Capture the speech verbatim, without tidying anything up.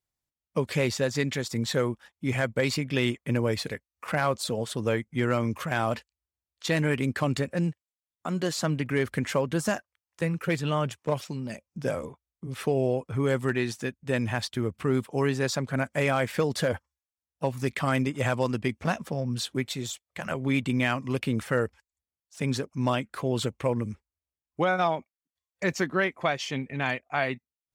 Okay, so that's interesting. So you have basically, in a way, sort of crowdsource, although your own crowd, generating content and under some degree of control. Does that then create a large bottleneck, though, for whoever it is that then has to approve? Or is there some kind of A I filter of the kind that you have on the big platforms, which is kind of weeding out, looking for things that might cause a problem? Well, it's a great question. And I, I